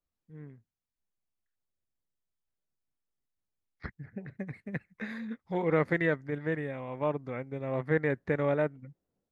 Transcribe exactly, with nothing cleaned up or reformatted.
مم. هو رافينيا ابن المنيا، ما برضه عندنا رافينيا التاني ولدنا.